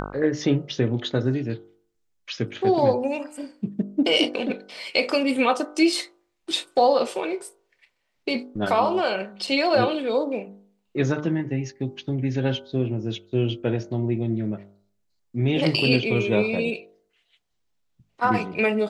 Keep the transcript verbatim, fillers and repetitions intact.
Eh, sim, percebo o que estás a dizer. Percebo perfeitamente. Fogo. É, é quando diz mata, tu diz espola, Fónix. Tipo, Não, não. calma, chill, é um jogo. Exatamente, é isso que eu costumo dizer às pessoas, mas as pessoas parece que não me ligam nenhuma. Mesmo quando eu estou a jogar Ranked. E, e- Ai, Diz-me. mas no